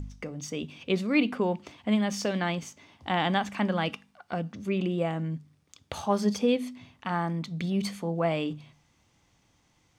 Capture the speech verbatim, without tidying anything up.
go and see. It's really cool. I think that's so nice. Uh, and that's kind of like a really um, positive and beautiful way